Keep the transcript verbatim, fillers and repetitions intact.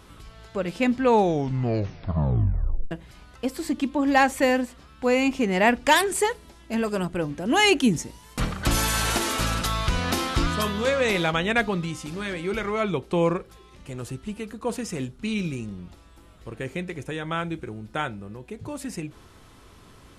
Por ejemplo, no. ¿Estos equipos láser pueden generar cáncer? Es lo que nos preguntan. nueve y quince. Son nueve de la mañana con diecinueve. Yo le ruego al doctor que nos explique qué cosa es el peeling. Porque hay gente que está llamando y preguntando, ¿no? ¿Qué cosa es el